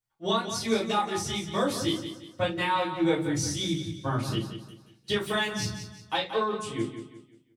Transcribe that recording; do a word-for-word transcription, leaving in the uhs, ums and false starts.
Once you have not received mercy, but now you have received mercy. Dear friends, I urge you,